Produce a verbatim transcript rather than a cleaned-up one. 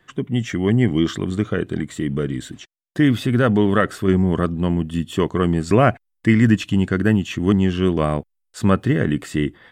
чтоб ничего не вышло, вздыхает Алексей Борисович. Ты всегда был враг своему родному дитё, кроме зла, ты Лидочке никогда ничего не желал. Смотри, Алексей,